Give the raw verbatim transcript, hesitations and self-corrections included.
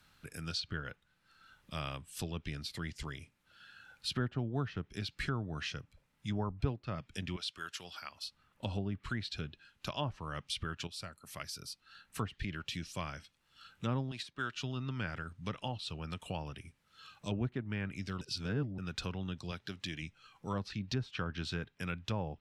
in the Spirit. Uh, Philippians three three. Spiritual worship is pure worship. You are built up into a spiritual house, a holy priesthood, to offer up spiritual sacrifices. First Peter two five. Not only spiritual in the matter, but also in the quality. A wicked man either lives in the total neglect of duty, or else he discharges it in a dull,